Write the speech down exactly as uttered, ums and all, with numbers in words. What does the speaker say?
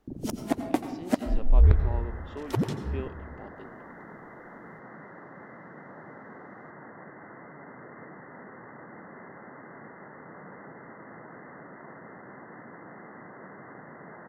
Since it's a public forum, so you feel important.